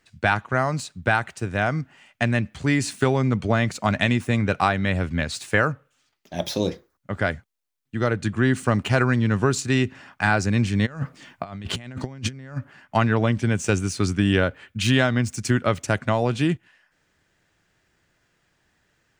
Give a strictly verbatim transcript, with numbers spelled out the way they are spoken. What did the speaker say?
backgrounds back to them, and then please fill in the blanks on anything that I may have missed. Fair? Absolutely. Okay. You got a degree from Kettering University as an engineer, a mechanical engineer. On your LinkedIn, it says this was the uh, G M Institute of Technology.